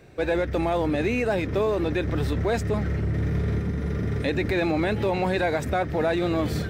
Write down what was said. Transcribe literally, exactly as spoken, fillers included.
Después de haber tomado medidas y todo, nos dio el presupuesto. Es de que de momento vamos a ir a gastar por ahí unos